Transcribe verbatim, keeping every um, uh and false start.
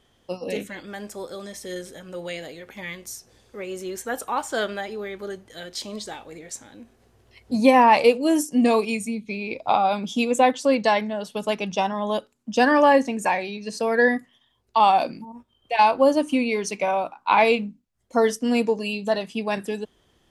Absolutely. different mental illnesses and the way that your parents raise you. So that's awesome that you were able to uh, change that with your son. Yeah, it was no easy feat. Um, he was actually diagnosed with like a general generalized anxiety disorder. Um, that was a few years ago. I personally believe that if he went through the